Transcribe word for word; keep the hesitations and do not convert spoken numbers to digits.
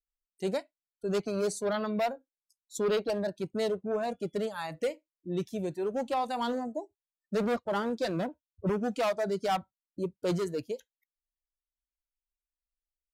ठीक है। तो देखिए ये सोलह नंबर सूरे के अंदर कितने रुकू है और कितनी आयतें लिखी हुई थी। रुकू क्या होता है मालूम है आपको? देखिए कुरान के अंदर रुकू क्या होता है, देखिए आप ये पेजेस देखिए,